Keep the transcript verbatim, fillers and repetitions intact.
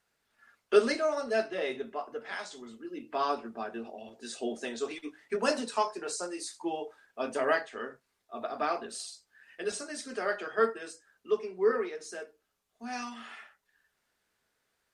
But later on that day, the the pastor was really bothered by the, oh, this whole thing. So he, he went to talk to the Sunday school uh, director about, about this. And the Sunday school director heard this, looking worried, and said, well,